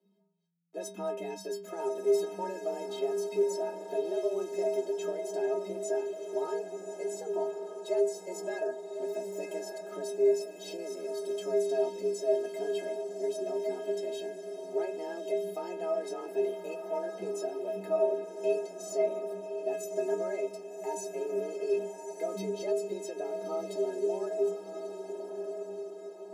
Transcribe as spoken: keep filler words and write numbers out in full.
This podcast is proud to be supported by Jets Pizza, the number one pick in Detroit-style pizza. Why? It's simple. Jets is better, with the thickest, crispiest, cheesiest Detroit-style pizza in the country. There's no competition. Right now, get five dollars off any eight-corner pizza with code eight save. That's the number eight, S A V E. Go to jets pizza dot com to learn more.